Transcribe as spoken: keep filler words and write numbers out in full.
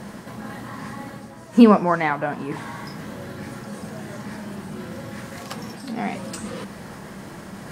You want more now, don't you? Alright.